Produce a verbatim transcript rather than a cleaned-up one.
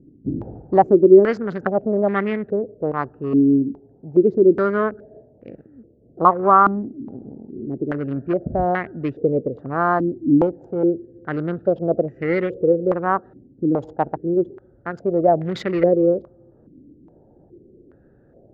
Las autoridades nos están haciendo un llamamiento para que llegue sobre todo eh, agua, material de limpieza, de higiene personal, leche, alimentos no perecederos, pero es verdad que los cartageneros han sido ya muy solidarios